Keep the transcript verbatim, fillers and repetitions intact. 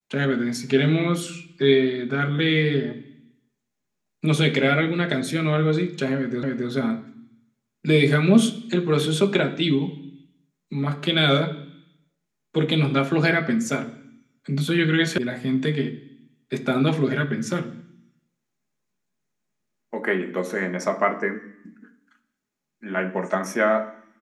Chévere, si queremos eh, darle, no sé, crear alguna canción o algo así, chévere, o sea, le dejamos el proceso creativo, más que nada, porque nos da flojera pensar. Entonces yo creo que es la gente que está dando flojera pensar. Ok, entonces en esa parte, la importancia